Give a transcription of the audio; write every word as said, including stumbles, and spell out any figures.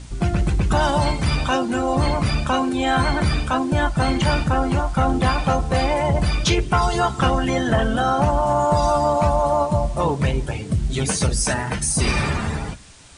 câu câu nô câu nhá câu nhá câu cho câu yo câu đá câu bé chỉ bao yo câu liên là lô. Oh baby, you're so sexy.